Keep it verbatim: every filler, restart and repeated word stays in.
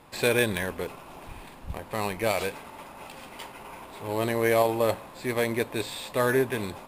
set in there, but I finally got it. So anyway, I'll uh, see if I can get this started and